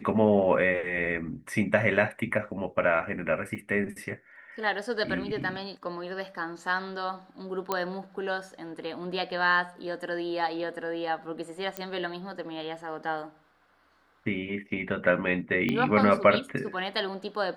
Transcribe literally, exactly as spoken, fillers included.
como eh, cintas elásticas como para generar resistencia. Claro, eso te permite Y también como ir descansando un grupo de músculos entre un día que vas y otro día y otro día, porque si hicieras siempre lo mismo terminarías agotado. sí, sí, totalmente. ¿Y Y vos bueno, consumís, aparte, suponete, algún tipo de